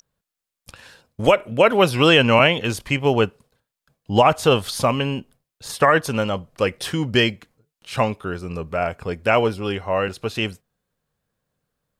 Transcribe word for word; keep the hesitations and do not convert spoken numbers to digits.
What what was really annoying is people with lots of summon starts and then a, like two big chunkers in the back. Like that was really hard, especially if